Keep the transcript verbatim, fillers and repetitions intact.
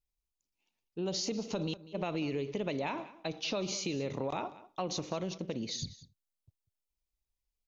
La seva família va viure i treballar a Choisy-le-Roi, als afores de París.